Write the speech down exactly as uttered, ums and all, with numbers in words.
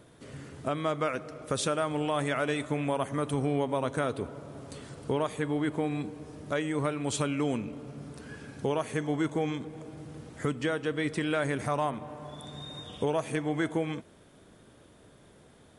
أما بعد، فسلام الله عليكم ورحمته وبركاته. أرحب بكم أيها المصلون، أرحب بكم حجاج بيت الله الحرام، أرحب بكم